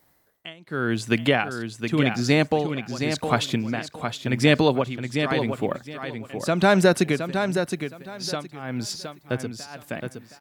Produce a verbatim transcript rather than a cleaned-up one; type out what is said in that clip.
anchors the guest the to an example, to an example, question meant, question, an example of what he was striving for. Sometimes that's a good. Sometimes that's a good. Sometimes that's a bad thing.